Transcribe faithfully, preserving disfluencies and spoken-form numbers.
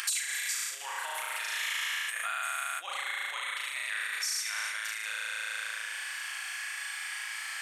experience more conflict. Yeah. Uh, what you what you're getting at here is, you know, the idea that